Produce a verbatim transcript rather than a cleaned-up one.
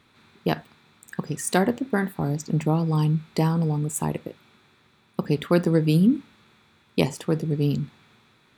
Yep. Okay, start at the burnt forest and draw a line down along the side of it. Okay, toward the ravine? Yes, toward the ravine.